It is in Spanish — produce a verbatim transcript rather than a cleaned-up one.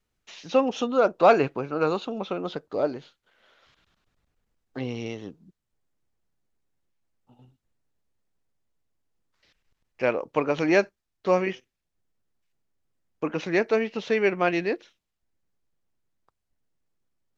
Son, son dudas actuales, pues, ¿no? Las dos son más o menos actuales. Eh, claro, por casualidad, ¿tú has visto, por casualidad, ¿tú has visto Saber Marionette?